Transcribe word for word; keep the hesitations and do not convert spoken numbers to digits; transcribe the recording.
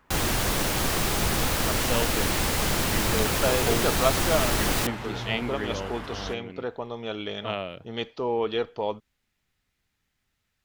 Sai, la classica ancora mi ascolto sempre quando mi alleno, mi metto gli AirPod